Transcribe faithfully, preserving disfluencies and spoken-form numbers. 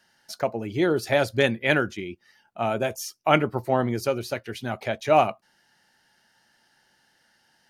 couple of years has been energy. Uh, that's underperforming as other sectors now catch up.